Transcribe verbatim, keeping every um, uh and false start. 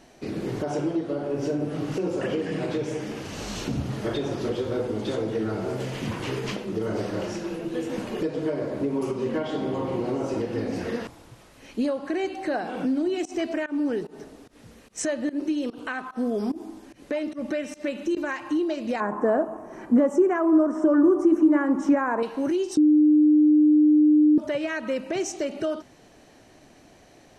Ca să nu ne să să acest, acest, această societate comercială de la, de la necaz. Pentru că ne vor judeca și ne vor condamna să detenție. Eu cred că nu este prea mult să gândim acum, pentru perspectiva imediată, găsirea unor soluții financiare cu risc tăia de peste tot.